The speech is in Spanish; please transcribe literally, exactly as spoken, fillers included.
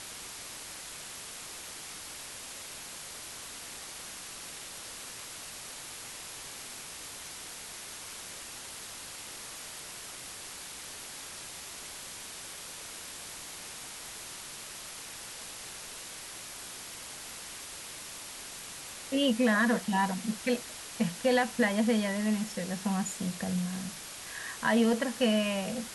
Sí, claro, claro. Es que, es que las playas de allá de Venezuela son así, calmadas. Hay otras que